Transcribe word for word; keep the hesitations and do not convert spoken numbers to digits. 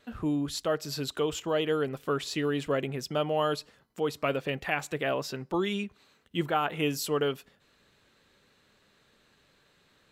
who starts as his ghostwriter in the first series, writing his memoirs, voiced by the fantastic Alison Brie. You've got his sort of